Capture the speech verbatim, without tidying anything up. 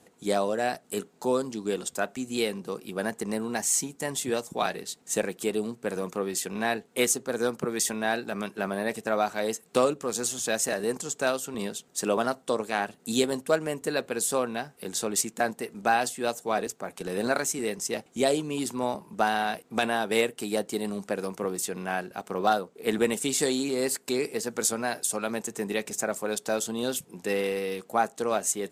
y ahora el cónyuge lo está pidiendo y van a tener una cita en Ciudad Juárez, se requiere un perdón provisional. Ese perdón provisional, la, la manera que trabaja es, todo el proceso se hace adentro de Estados Unidos, se lo van a otorgar y eventualmente la persona, el solicitante, va a Ciudad Juárez para que le den la residencia y ahí mismo va, van a ver que ya tienen un perdón provisional aprobado. El beneficio ahí es que esa persona solamente tendría que estar afuera de Estados Unidos de cuatro a siete